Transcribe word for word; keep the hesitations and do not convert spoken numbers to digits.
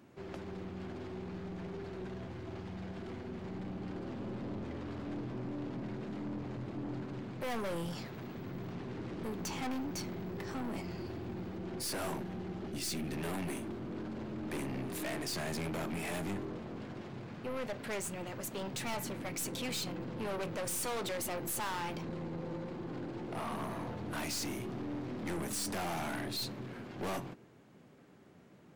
Billy. Lieutenant Cohen. So, you seem to know me. Been fantasizing about me, have you? You're the prisoner that was being transferred for execution. You were with those soldiers outside. Oh, I see. You're with Stars. Well,